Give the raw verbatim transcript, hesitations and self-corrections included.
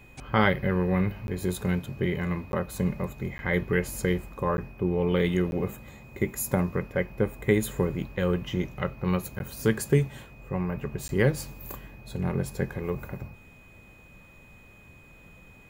Hi everyone, this is going to be an unboxing of the Hybris Safeguard dual layer with kickstand protective case for the L G Optimus F sixty from Metro P C S. So now let's take a look at them.